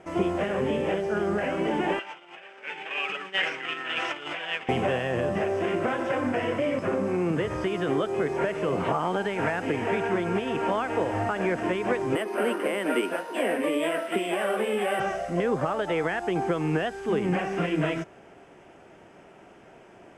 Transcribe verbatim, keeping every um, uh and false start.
This season, look for special holiday wrapping featuring me, Farfel, on your favorite Nestle candy. N E S T L E S. New holiday wrapping from Nestle. Nestle makes